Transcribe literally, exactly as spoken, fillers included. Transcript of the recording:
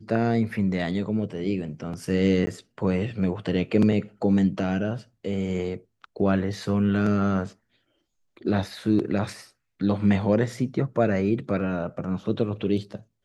Está en fin de año, como te digo. Entonces, pues me gustaría que me comentaras eh, cuáles son las, las, su- las, los mejores sitios para ir para, para nosotros los turistas.